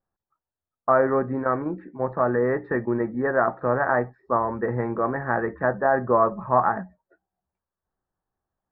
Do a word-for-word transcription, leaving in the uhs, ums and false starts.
آیرودینامیک مطالعه چگونگی رفتار اجسام به هنگام حرکت در گازها است.